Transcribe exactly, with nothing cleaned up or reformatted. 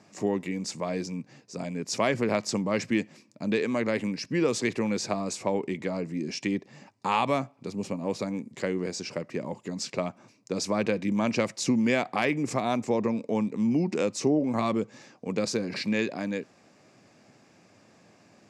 Vorgehensweisen seine Zweifel hat, zum Beispiel an der immer gleichen Spielausrichtung des H S V, egal wie es steht. Aber, das muss man auch sagen, Kai-Uwe Hesse schreibt hier auch ganz klar, dass weiter die Mannschaft zu mehr Eigenverantwortung und Mut erzogen habe und dass er schnell eine